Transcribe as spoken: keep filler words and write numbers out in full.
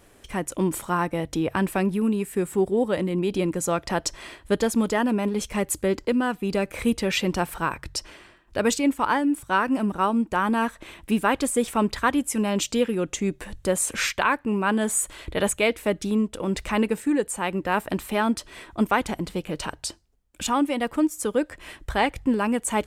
Umfrage, die Anfang Juni für Furore in den Medien gesorgt hat, wird das moderne Männlichkeitsbild immer wieder kritisch hinterfragt. Dabei stehen vor allem Fragen im Raum danach, wie weit es sich vom traditionellen Stereotyp des starken Mannes, der das Geld verdient und keine Gefühle zeigen darf, entfernt und weiterentwickelt hat. Schauen wir in der Kunst zurück, prägten lange Zeit